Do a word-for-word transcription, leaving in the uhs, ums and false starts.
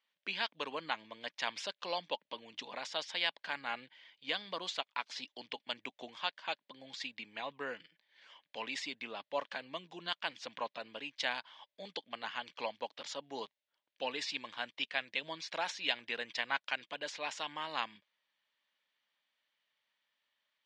Pihak berwenang mengecam sekelompok pengunjuk rasa sayap kanan yang merusak aksi untuk mendukung hak-hak pengungsi di Melbourne. Polisi dilaporkan menggunakan semprotan merica untuk menahan kelompok tersebut. Polisi menghentikan demonstrasi yang direncanakan pada Selasa malam.